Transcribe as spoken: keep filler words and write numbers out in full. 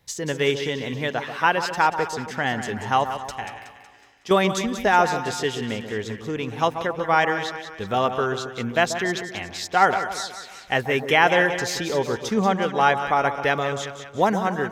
innovation, and hear the hottest topics and trends in health tech. Join two thousand decision makers, including healthcare providers, developers, investors, and startups, as they gather to see over two hundred live product demos, one hundred